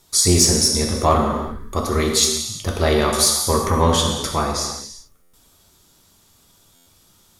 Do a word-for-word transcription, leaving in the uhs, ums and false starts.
seasons near the bottom, but reached the playoffs for promotion twice.